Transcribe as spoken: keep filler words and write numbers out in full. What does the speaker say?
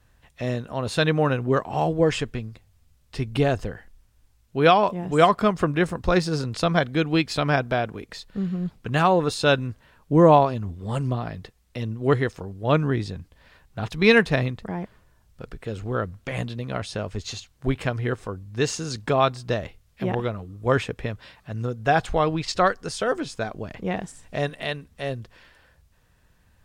and on a Sunday morning, we're all worshiping together. We all yes. we all come from different places, and some had good weeks, some had bad weeks. Mm-hmm. But now all of a sudden, we're all in one mind, and we're here for one reason, not to be entertained, right? But because we're abandoning ourselves. It's just we come here for this is God's day, and yeah. we're going to worship Him, and the, that's why we start the service that way. Yes, and and and